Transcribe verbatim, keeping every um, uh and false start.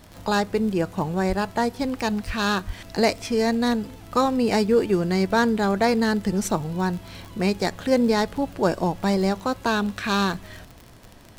กลายเป็นเหยื่อของไวรัสได้เช่นกันค่ะและเชื้อนั่นก็มีอายุอยู่ในบ้านเราได้นานถึงสองวันแม้จะเคลื่อนย้ายผู้ป่วยออกไปแล้วก็ตามค่ะ